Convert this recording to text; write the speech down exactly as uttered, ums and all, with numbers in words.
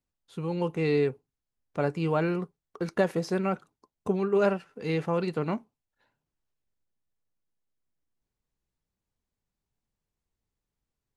Supongo que para ti igual el K F C no es como un lugar eh, favorito, ¿no?